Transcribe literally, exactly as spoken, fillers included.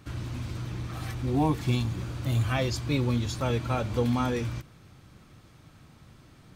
working in high speed when you start the car. Don't matter